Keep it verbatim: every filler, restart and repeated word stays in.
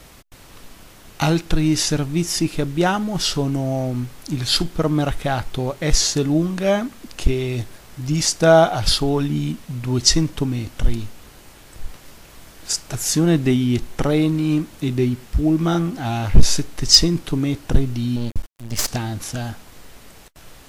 Altri servizi che abbiamo sono il supermercato Esselunga, che dista a soli duecento metri, stazione dei treni e dei pullman a settecento metri di distanza.